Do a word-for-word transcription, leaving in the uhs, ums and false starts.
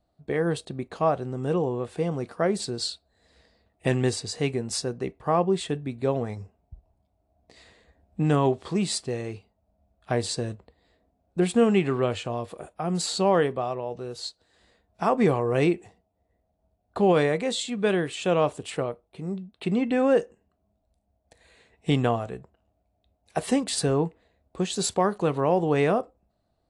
embarrassed to be caught in the middle of a family crisis, and Missus Higgins said they probably should be going. "No, please stay," I said. "There's no need to rush off. I'm sorry about all this. I'll be all right. Coy, I guess you better shut off the truck. Can, can you do it?" He nodded. "I think so. Push the spark lever all the way up?"